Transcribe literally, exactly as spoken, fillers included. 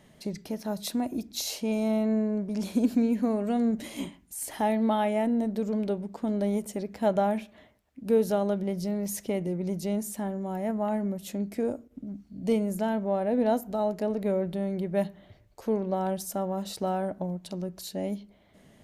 Şirket açma için bilemiyorum. Sermayen ne durumda bu konuda, yeteri kadar göze alabileceğin, riske edebileceğin sermaye var mı? Çünkü denizler bu ara biraz dalgalı gördüğün gibi. Kurlar, savaşlar, ortalık şey.